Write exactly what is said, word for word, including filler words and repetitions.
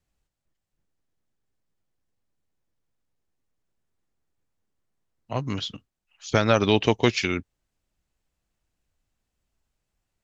Abi mesela Fener'de Otokoç